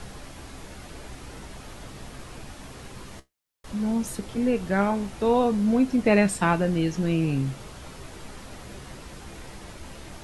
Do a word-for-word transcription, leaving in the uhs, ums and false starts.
Nossa, que legal. Tô muito interessada mesmo em